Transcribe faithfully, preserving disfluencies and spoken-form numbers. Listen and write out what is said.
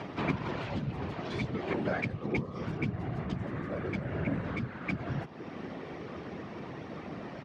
Just looking back at the world.